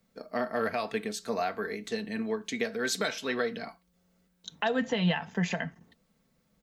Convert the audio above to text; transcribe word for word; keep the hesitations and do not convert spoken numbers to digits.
are, are helping us collaborate and, and work together, especially right now. I would say, yeah, for sure.